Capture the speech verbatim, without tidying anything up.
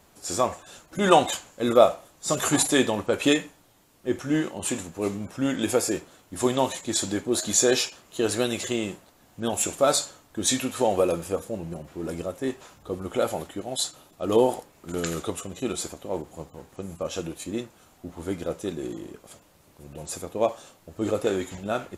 C'est simple. Plus l'encre, elle va s'incruster dans le papier, et plus, ensuite, vous ne pourrez plus l'effacer. Il faut une encre qui se dépose, qui sèche, qui reste bien écrit, mais en surface, que si toutefois on va la faire fondre, mais on peut la gratter, comme le claf en l'occurrence, alors, le, comme ce qu'on écrit, le Sefer Torah, vous prenez une paracha de Tfilin, vous pouvez gratter les... Enfin, dans le Sefer Torah, on peut gratter avec une lame et